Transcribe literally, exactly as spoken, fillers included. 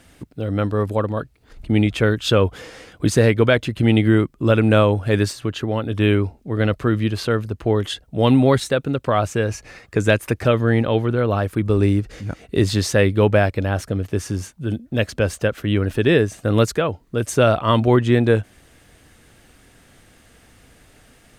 They're a member of Watermark Community Church. So we say, hey, go back to your community group, let them know, hey, this is what you're wanting to do. We're going to approve you to serve the porch. One more step in the process, because that's the covering over their life, we believe, yeah. is just say, go back and ask them if this is the next best step for you. And if it is, then let's go. Let's uh, onboard you into